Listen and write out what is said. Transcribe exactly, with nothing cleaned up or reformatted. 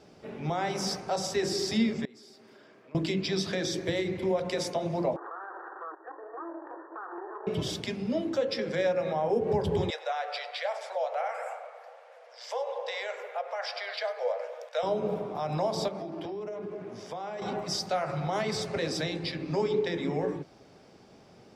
mais acessíveis no que diz respeito à questão burocrática. Que nunca tiveram a oportunidade de aflorar, vão ter a partir de agora. Então, a nossa cultura vai estar mais presente no interior.